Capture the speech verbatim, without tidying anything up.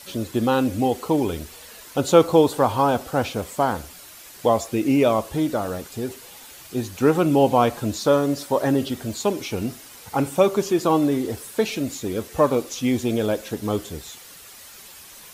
demand more cooling and so calls for a higher pressure fan, whilst the E R P directive is driven more by concerns for energy consumption and focuses on the efficiency of products using electric motors.